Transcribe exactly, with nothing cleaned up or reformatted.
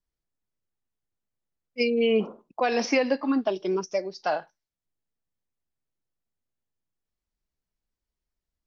Eh, ¿cuál ha sido el documental que más te ha gustado?